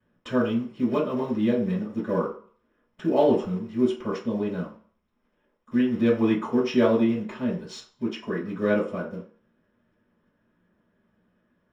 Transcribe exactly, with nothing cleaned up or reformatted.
Turning, he went among the young men of the guard, to all of whom he was personally known, greeting them with a cordiality and kindness which greatly gratified them.